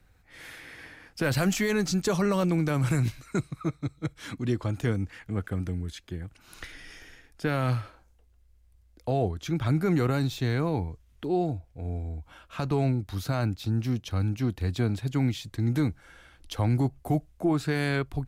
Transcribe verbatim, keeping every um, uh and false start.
자, 잠시 후에는 진짜 헐렁한 농담하는 우리의 권태현 음악감독 모실게요. 자, 어, 지금 방금 열한 시에요. 또 어, 하동, 부산, 진주, 전주, 대전, 세종시 등등 전국 곳곳에 폭염